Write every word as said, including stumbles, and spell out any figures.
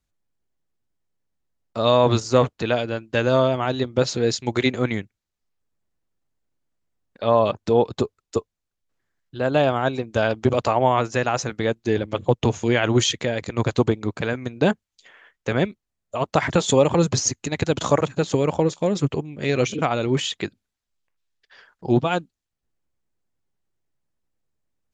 اه بالظبط. لا ده ده ده يا معلم، بس اسمه جرين اونيون. اه تو تو تو لا لا يا معلم، ده بيبقى طعمه زي العسل بجد لما تحطه فوقيه على الوش كده كأنه كتوبنج وكلام من ده. تمام. تقطع حتت صغيره خالص بالسكينه كده، بتخرط حتت صغيره خالص خالص، وتقوم ايه رشها على الوش كده. وبعد